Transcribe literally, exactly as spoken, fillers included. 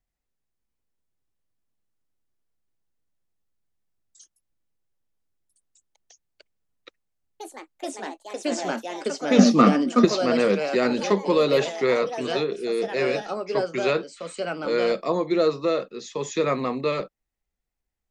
Kısmen, kısmen, kısmen, yani kısmen, kısmen, yani çok kısmen evet. Yani çok kolaylaştırıyor hayatımızı. Ee, evet, ama biraz çok güzel. Sosyal anlamda. Ee, ama biraz da sosyal anlamda